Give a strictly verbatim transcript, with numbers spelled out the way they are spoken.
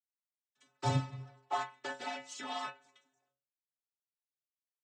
Headshot.